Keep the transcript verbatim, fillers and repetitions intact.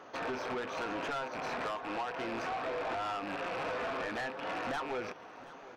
the switch doesn't trust, it's dropping markings, um, and that that was